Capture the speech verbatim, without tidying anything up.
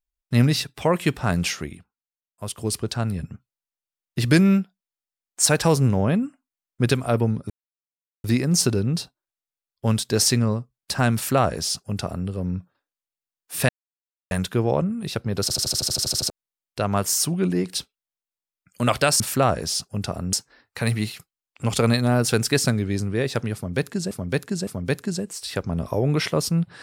nämlich Porcupine Tree aus Großbritannien. Ich bin zweitausendneun mit dem Album The Incident und der Single Time Flies unter anderem Fan geworden. Ich habe mir das damals zugelegt. Und auch das Flies unter anderem kann ich mich noch daran erinnern, als wenn es gestern gewesen wäre. Ich habe mich auf mein Bett gesetzt, auf mein Bett gesetzt, auf mein Bett gesetzt. Ich habe meine Augen geschlossen